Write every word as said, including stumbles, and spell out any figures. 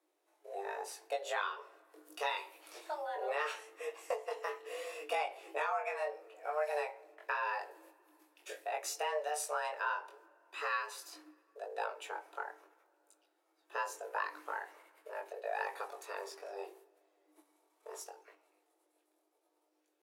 Yes, good job. Okay. A little. Now, okay, now we're gonna we're gonna uh, extend this line up past the dump truck part, past the back part. I have to do that a couple times because I messed up.